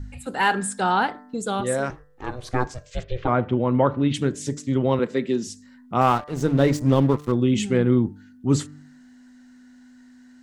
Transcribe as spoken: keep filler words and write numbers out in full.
It's with Adam Scott, who's awesome. Yeah, Adam Scott's at fifty-five to one. Mark Leishman at sixty to one, I think is uh, is a nice number for Leishman, mm-hmm. who was